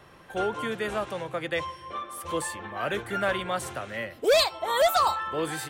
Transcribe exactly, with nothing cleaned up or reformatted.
高級デザートのおかげで少し丸くなりましたね。え、嘘！ご自